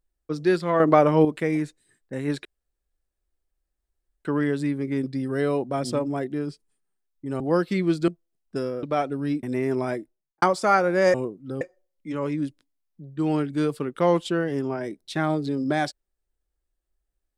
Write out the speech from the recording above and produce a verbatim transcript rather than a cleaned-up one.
was disheartened by the whole case, that his career is even getting derailed by mm-hmm. something like this. You know, work he was doing, the about to read, and then like outside of that, the, you know, he was doing good for the culture and like challenging mass